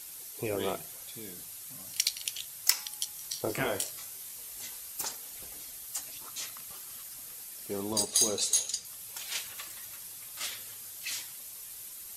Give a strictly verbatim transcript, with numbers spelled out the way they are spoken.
Feel Three, that. Two, one. Okay. Give it a little twist.